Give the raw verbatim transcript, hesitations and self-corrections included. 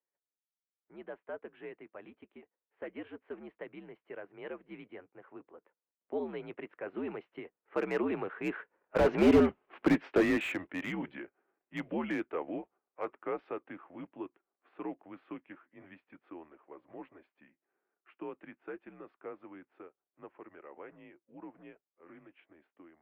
Недостаток же этой политики содержится в нестабильности размеров дивидендных выплат, полной непредсказуемости формируемых их, размерен в предстоящем периоде и, более того, отказ от их выплат в срок высоких инвестиционных возможностей, что отрицательно сказывается на формировании уровня рыночной стоимости.